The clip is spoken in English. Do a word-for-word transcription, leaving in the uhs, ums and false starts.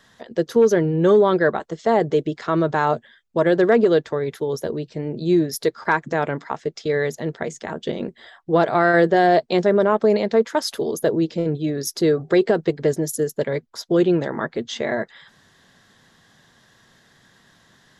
The tools are no longer about the Fed. They become about what are the regulatory tools that we can use to crack down on profiteers and price gouging? What are the anti-monopoly and antitrust tools that we can use to break up big businesses that are exploiting their market share?